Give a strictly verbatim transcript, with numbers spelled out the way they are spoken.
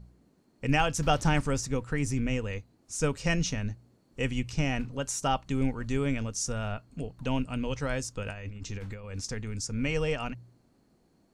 And now it's about time for us to go crazy melee. So Kenshin, if you can, let's stop doing what we're doing and let's, uh, well, don't unmilitarize, but I need you to go and start doing some melee on